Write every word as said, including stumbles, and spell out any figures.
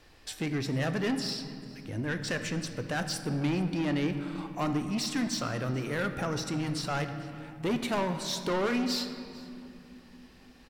Figures in evidence, again there are exceptions, but that's the main D N A. On the eastern side, on the Arab-Palestinian side, they tell stories